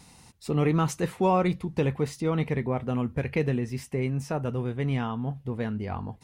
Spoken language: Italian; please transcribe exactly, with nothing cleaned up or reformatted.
Sono rimaste fuori tutte le questioni che riguardano il perché dell'esistenza, da dove veniamo, dove andiamo.